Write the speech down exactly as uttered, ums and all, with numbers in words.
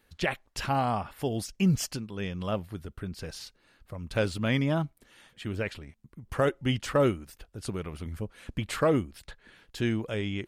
Jack Tar falls instantly in love with the princess from Tasmania. She was actually pro- betrothed, that's the word I was looking for, betrothed to a